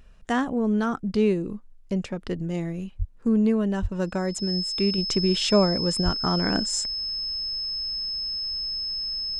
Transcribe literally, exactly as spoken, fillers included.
"That will not do," interrupted Mary, who knew enough of a guardsman's duty to be sure it was not onerous.